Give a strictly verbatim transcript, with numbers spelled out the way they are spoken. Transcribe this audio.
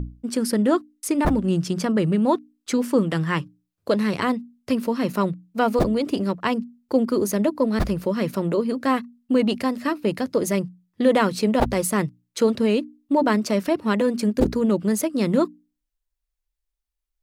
Trương Xuân Đức, sinh năm một nghìn chín trăm bảy mươi mốt, trú phường Đằng Hải, quận Hải An, thành phố Hải Phòng và vợ Nguyễn Thị Ngọc Anh, cùng cựu giám đốc công an thành phố Hải Phòng Đỗ Hữu Ca, mười bị can khác về các tội danh lừa đảo chiếm đoạt tài sản, trốn thuế, mua bán trái phép hóa đơn chứng từ thu nộp ngân sách nhà nước,